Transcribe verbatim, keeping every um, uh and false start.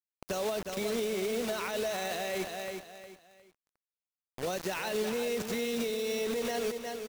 توكلين عليك واجعلني فيه من